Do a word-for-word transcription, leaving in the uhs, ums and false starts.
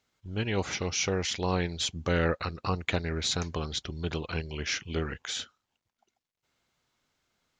Many of Chaucer's lines bear an uncanny resemblance to Middle English lyrics.